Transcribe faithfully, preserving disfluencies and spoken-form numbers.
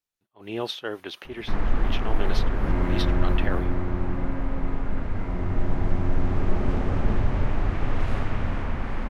O'Neill served as Peterson's regional minister for Eastern Ontario.